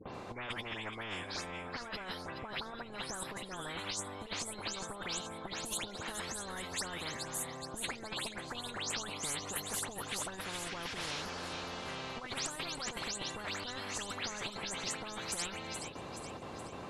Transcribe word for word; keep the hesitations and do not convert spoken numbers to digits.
navigating a maze. However, by arming yourself with knowledge, listening to your body, and taking personalized guidance, you can make informed choices that support your overall well-being. When deciding whether to eat breakfast or try intermittent fasting,